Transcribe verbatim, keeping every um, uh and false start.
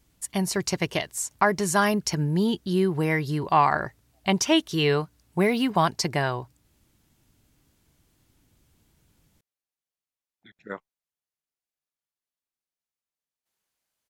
and certificates are designed to meet you where you are and take you where you want to go. D'accord.